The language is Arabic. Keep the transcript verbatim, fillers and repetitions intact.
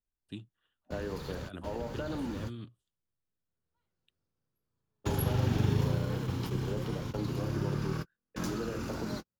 ايوه فاهم. انا هو بحب فعلا، الافلام. هو فعلا ال- المسلسلات والافلام دلوقتي برضو يعني بدأت تاخد